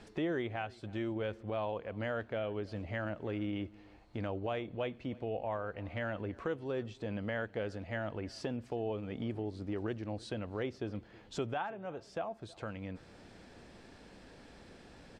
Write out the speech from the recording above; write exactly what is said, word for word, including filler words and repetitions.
Theory has to do with, well, America was inherently, you know, white white people are inherently privileged and America is inherently sinful and the evils of the original sin of racism. So that in of itself is turning in.